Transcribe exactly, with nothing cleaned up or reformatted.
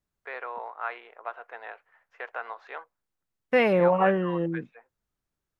pero ahí vas a tener cierta noción Sí, de un igual, U S B-C.